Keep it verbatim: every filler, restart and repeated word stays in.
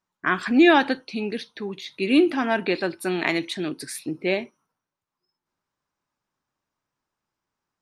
Анхны одод тэнгэрт түүж гэрийн тооноор гялалзан анивчин үзэсгэлэнтэй.